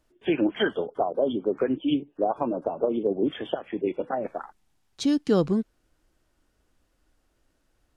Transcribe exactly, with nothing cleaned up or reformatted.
这种制度找到一个根基，然后呢找到一个维持下去的一个办法。中教文